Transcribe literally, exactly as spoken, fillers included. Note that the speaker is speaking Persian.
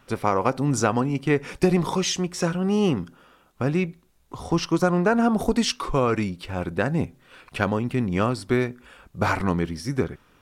فراغت اون زمانیه که داریم خوش میگذرونیم، ولی خوش گذروندن هم خودش کاری کردنه، کما اینکه نیاز به برنامه ریزی داره.